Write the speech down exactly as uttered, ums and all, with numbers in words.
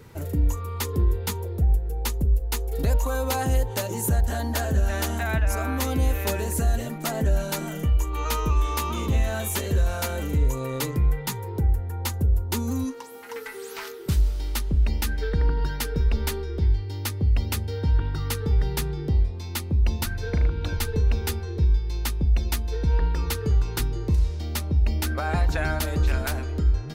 Dekwe baheta isatandala Somone fole salempara Nine asera